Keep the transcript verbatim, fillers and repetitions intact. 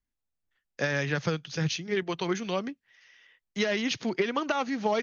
É, já fazendo tudo certinho, ele botou o mesmo nome. E aí, tipo, ele mandava em voz